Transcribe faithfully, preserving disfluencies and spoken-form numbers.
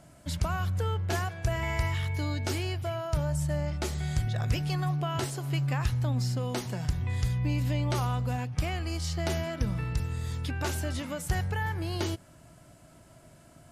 Transporto pra perto de você. Já vi que não posso ficar tão solta. Me vem logo aquele cheiro que passa de você pra mim.